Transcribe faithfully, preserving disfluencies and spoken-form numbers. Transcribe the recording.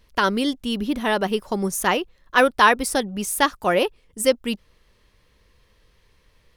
Tamil TV ধাৰাবাহিকসমূহ চাই আৰু তাৰ পিছত বিশ্বাস কৰে যে পৃথিৱীৰ